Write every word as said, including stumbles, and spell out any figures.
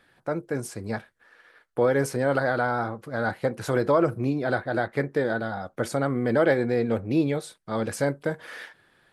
Importante enseñar, poder enseñar a la, a la- a la gente, sobre todo a los niños, a la, a la gente, a las personas menores, de los niños, adolescentes,